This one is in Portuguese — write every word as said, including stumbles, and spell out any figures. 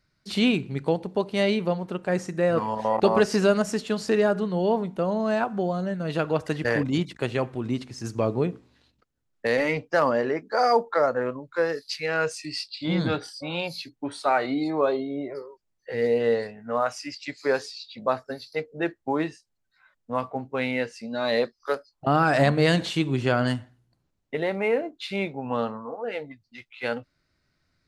Ti, me conta um pouquinho aí, vamos trocar essa ideia. Eu tô Nossa, precisando assistir um seriado novo, então é a boa, né? Nós já gosta de é, política, geopolítica, esses bagulho. é, então, é legal, cara. Eu nunca tinha assistido Hum, assim, tipo, saiu aí, eu, é, não assisti, fui assistir bastante tempo depois, não acompanhei assim na época. Ah, é meio antigo já, né? Ele é meio antigo, mano, não lembro de que ano.